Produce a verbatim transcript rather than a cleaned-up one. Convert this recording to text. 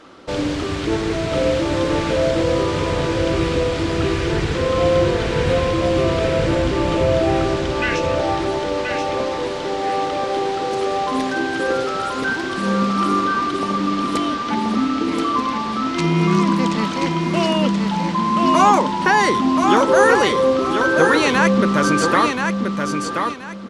Oh, hey, you're early. The reenactment doesn't start. The reenactment doesn't start.